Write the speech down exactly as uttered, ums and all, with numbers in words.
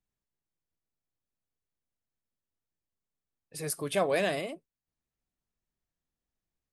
Se escucha buena, ¿eh?